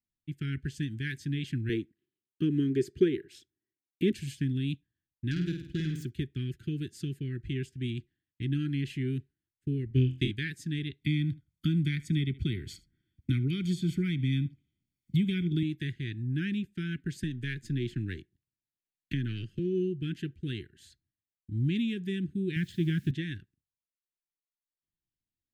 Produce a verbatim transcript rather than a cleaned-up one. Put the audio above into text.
ninety-five percent vaccination rate among its players. Interestingly, now that the playoffs have kicked off, COVID so far appears to be a non-issue for both the vaccinated and unvaccinated players. Now, Rodgers is right, man. You got a league that had ninety-five percent vaccination rate and a whole bunch of players, many of them who actually got the jab.